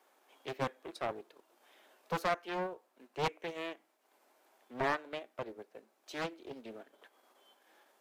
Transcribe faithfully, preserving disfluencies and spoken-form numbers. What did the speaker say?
इफेक्टफुल साबित हो। तो साथियों देखते हैं मांग में परिवर्तन, चेंज इन डिमांड।